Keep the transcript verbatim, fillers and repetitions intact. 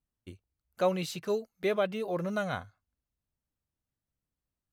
गावनि सिखौ बेबादि अरनो नाङा।